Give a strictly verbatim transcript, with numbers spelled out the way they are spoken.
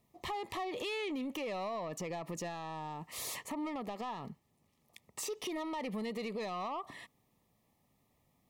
팔팔일 님께요. 제가 보자. 선물로다가 치킨 한 마리 보내드리고요.